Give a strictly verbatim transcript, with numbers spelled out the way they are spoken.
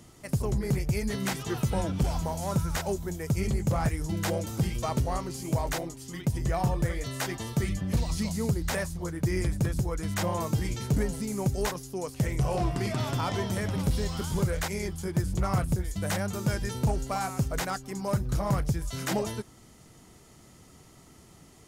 Had so many enemies before. My arms is open to anybody who won't beef. I promise you I won't sleep till y'all laying six feet. G-Unit, that's what it is, that's what it's gonna be. Benzino order source can't hold me. I've been heaven sent to put an end to this nonsense. The handle of this four five, I knock him unconscious. Most of